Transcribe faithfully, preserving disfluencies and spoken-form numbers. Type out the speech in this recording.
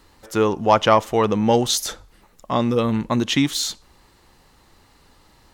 to watch out for the most on the on the Chiefs?